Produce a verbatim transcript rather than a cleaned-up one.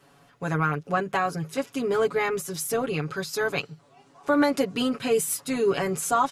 with around one thousand fifty milligrams of sodium per serving. Fermented bean paste stew and soft